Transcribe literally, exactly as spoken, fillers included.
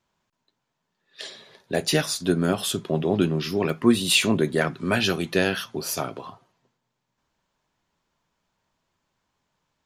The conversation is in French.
La tierce demeure cependant de nos jours la position de garde majoritaire au sabre.